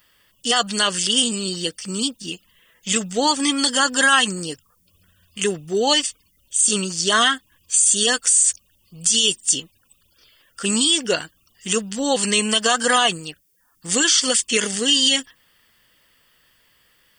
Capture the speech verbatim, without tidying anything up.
и обновление книги «Любовный многогранник». Любовь, семья, секс, дети. Книга «Любовный многогранник» вышла впервые